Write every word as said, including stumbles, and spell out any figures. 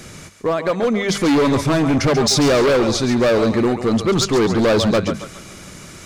Right, got more news for you on the famed and troubled C R L, the City Rail Link in Auckland. It's been a story of delays and budget